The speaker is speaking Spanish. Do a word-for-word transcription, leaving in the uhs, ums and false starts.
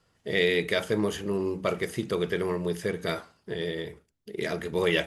eh, que hacemos en un parquecito que tenemos muy cerca, eh, y al que voy a